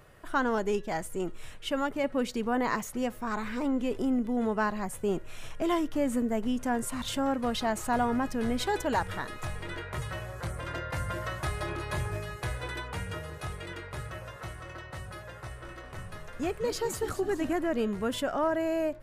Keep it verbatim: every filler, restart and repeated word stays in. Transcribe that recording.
خانواده‌ای که هستین، شما که پشتیبان اصلی فرهنگ این بوم و بر هستین. الهی که زندگیتان سرشار باشه از سلامت و نشاط و لبخند. یک نشست خوب دیگه داریم با شعار